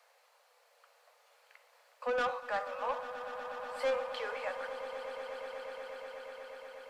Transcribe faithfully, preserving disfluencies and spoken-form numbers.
この他にもせんきゅうひゃく